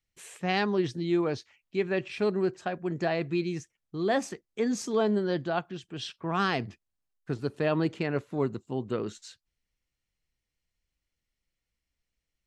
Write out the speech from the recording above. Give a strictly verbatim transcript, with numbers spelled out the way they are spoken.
families in the U S give their children with type one diabetes less insulin than their doctors prescribed because the family can't afford the full dose.